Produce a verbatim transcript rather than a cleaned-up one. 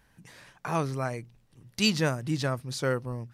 I was like, D-John, D-John from the Syrup Room.